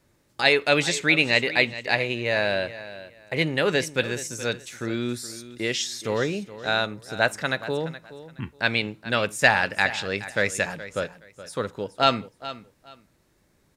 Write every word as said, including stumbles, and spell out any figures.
I I was just I, reading. I did. I I uh, I didn't know this, but this is a true-ish story. Um, so that's kind of cool. Hmm. I mean, no, it's sad actually. It's very sad, but sort of cool. Um.